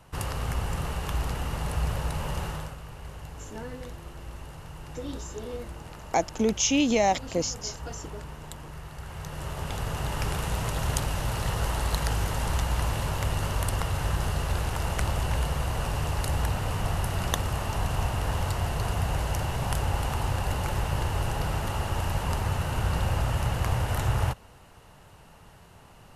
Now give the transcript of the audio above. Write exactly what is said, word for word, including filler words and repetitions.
С нами. Три серии. Отключи яркость. Спасибо.